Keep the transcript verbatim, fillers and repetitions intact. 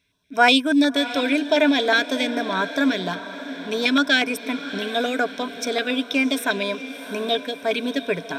വൈകുന്നത് തൊഴിൽപരമല്ലാത്തതെന്ന് മാത്രമല്ല, നിയമകാര്യസ്ഥൻ നിങ്ങളോടൊപ്പം ചെലവഴിക്കേണ്ട സമയം നിങ്ങൾക്ക് പരിമിതപ്പെടുത്താം.